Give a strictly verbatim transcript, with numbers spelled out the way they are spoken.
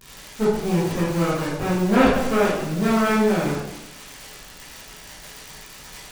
I'm not frightened. No, I'm not.